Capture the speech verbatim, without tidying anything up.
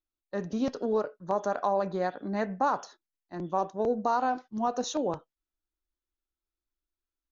It giet oer wat der allegear net bart en wat wol barre moatte soe.